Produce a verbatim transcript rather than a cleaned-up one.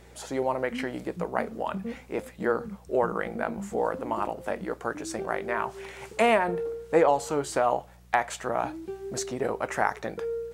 So you want to make sure you get the right one if you're ordering them for the model that you're purchasing right now. And they also sell extra mosquito attractant